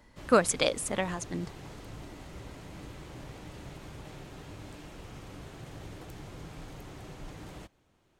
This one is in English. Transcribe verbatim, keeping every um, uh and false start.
Of course it is, said her husband.